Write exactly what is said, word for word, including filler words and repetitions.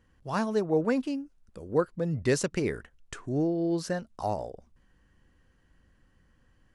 While they were winking, the workmen disappeared, tools and all.